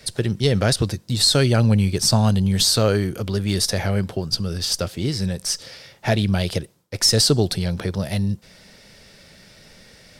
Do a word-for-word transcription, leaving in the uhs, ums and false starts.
But in, yeah, in baseball, you're so young when you get signed and you're so oblivious to how important some of this stuff is, and it's how do you make it accessible to young people? And